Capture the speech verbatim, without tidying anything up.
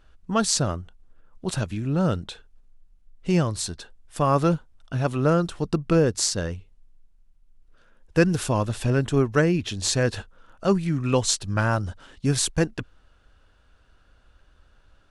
"My son, what have you learnt?" He answered, "Father, I have learnt what the birds say." Then the father fell into a rage and said, "Oh, you lost man, you have spent the